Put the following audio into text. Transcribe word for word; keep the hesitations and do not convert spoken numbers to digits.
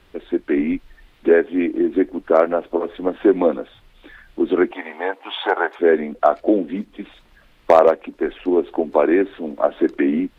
a C P I deve executar nas próximas semanas. Os requerimentos se referem a convites para que pessoas compareçam à C P I